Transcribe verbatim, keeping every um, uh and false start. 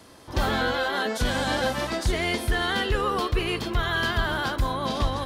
Place ce s-a iubit, mamo,